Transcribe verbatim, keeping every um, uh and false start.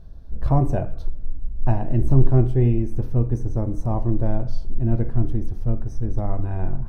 concept. Uh, in some countries, the focus is on sovereign debt. In other countries, the focus is on uh,